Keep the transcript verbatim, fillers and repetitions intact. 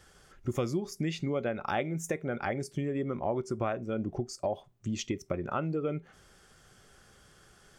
Du versuchst nicht nur deinen eigenen Stack und dein eigenes Turnierleben im Auge zu behalten, sondern du guckst auch, wie steht es bei den anderen.